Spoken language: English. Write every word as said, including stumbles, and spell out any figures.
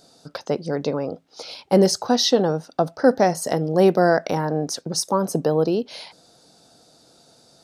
work that you're doing. And this question of, of purpose and labor and responsibility